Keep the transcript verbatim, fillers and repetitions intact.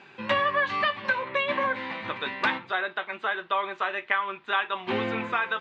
Never stop, no beaver. Stuff the rat inside, the duck inside, the dog inside, the cow inside, the moose inside, the